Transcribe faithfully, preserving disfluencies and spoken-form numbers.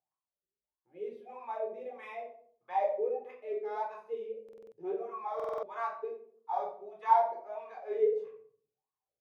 विष्णु मंदिर में वैकुंठ एकादशी धनुर्मास व्रत और पूजा अंग अछि।